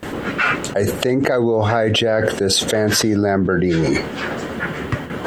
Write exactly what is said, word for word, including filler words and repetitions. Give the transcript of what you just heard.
I think I will hijack this fancy Lamborghini.